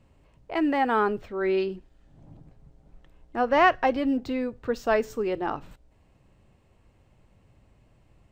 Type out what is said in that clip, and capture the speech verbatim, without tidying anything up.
and then on three. Now that I didn't do precisely enough.